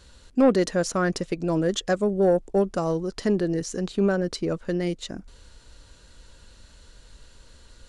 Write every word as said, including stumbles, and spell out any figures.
Nor did her scientific knowledge ever warp or dull the tenderness and humanity of her nature.